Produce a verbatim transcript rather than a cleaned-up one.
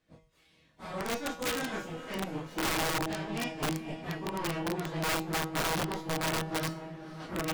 Por esas cosas nos incendios, y lamentable el espectáculo de algunos de nuestros políticos demócratas aprovechando